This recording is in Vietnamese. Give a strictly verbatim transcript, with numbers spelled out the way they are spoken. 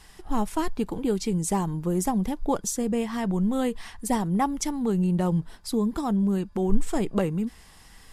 Hòa Phát thì cũng điều chỉnh giảm với dòng thép cuộn C B hai bốn mươi giảm năm trăm mười nghìn đồng xuống còn mười bốn phẩy bảy mươi